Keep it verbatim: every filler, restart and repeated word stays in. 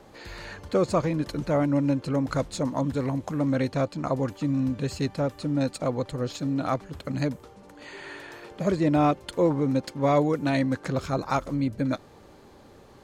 توساخين انتوان وننتلوم كابتسم أمزلهم كل مريتات أبورجين دسيتات متصابو ترشن أبلطون هب دحر زينا طوب مطباو ناي مكلخال عقمي بمع